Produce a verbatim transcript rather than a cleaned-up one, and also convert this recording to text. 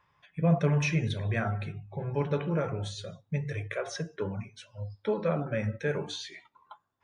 I pantaloncini sono bianchi con bordatura rossa, mentre i calzettoni sono totalmente rossi.